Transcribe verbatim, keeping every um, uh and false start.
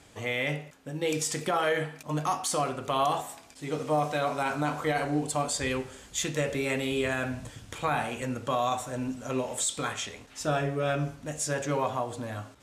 here that needs to go on the upside of the bath. So you've got the bath there like that, and that'll create a watertight seal should there be any um, play in the bath and a lot of splashing. So um, let's uh, drill our holes now.